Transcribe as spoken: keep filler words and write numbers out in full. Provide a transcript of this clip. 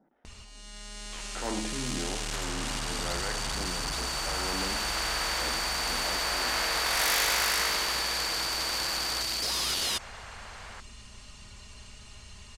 continue in the direction of the element